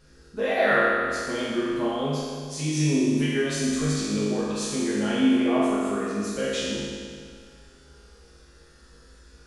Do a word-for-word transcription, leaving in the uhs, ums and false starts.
"There!" exclaimed Rupe Collins, seizing and vigorously twisting the wartless finger naively offered for his inspection.